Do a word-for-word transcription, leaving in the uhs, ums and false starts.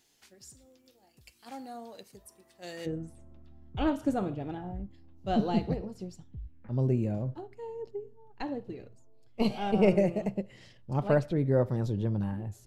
personally, like, I don't know if it's because, I don't know if it's because I'm a Gemini, but like, wait, what's your sign? I'm a Leo. Okay, Leo. I like Leos. Um, My like, first three girlfriends were Geminis.